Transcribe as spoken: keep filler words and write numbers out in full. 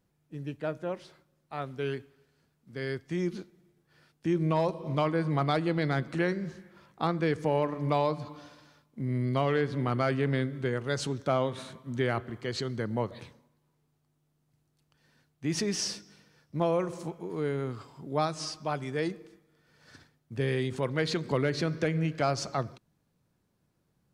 indicators and the, the tier, tier node knowledge management and claims, and the four node knowledge management, the results, the application, the model. This is model uh, was validate the information collection techniques and